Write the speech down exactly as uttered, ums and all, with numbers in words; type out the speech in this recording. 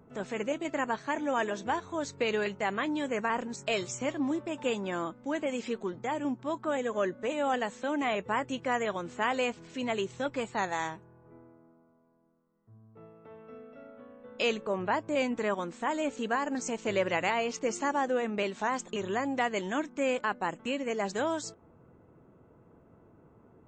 Christopher debe trabajarlo a los bajos, pero el tamaño de Barnes, el ser muy pequeño, puede dificultar un poco el golpeo a la zona hepática de González, finalizó Quezada. El combate entre González y Barnes se celebrará este sábado en Belfast, Irlanda del Norte, a partir de las dos.